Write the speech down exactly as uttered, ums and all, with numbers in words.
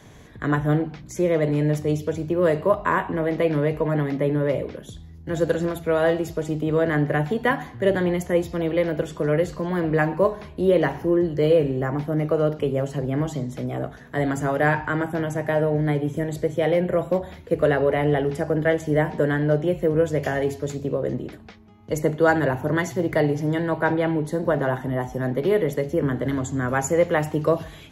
Amazon sigue vendiendo este dispositivo Echo a noventa y nueve coma noventa y nueve euros. Nosotros hemos probado el dispositivo en antracita, pero también está disponible en otros colores como en blanco y el azul del Amazon Echo Dot que ya os habíamos enseñado. Además, ahora Amazon ha sacado una edición especial en rojo que colabora en la lucha contra el SIDA, donando diez euros de cada dispositivo vendido. Exceptuando la forma esférica, el diseño no cambia mucho en cuanto a la generación anterior, es decir, mantenemos una base de plástico